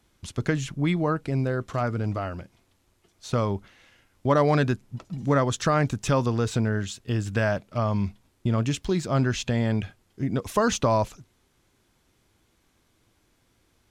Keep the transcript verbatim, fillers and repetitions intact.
It's because we work in their private environment. So what I wanted to, what I was trying to tell the listeners is that, um, you know, just please understand, you know, first off,